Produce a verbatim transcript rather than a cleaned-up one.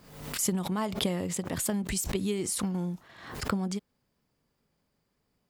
c'est normal que cette personne puisse payer son, comment dire,